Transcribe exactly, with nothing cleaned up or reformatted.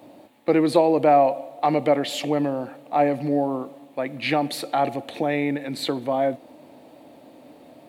but it was all about, I'm a better swimmer. I have more like jumps out of a plane and survived.